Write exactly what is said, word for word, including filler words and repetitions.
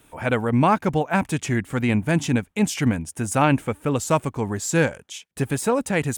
had a remarkable aptitude for the invention of instruments designed for philosophical research. To facilitate his